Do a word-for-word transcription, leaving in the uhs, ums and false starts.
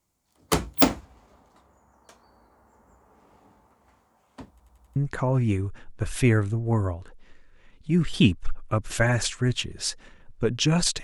Call you the fear of the world. You heap up vast riches, but just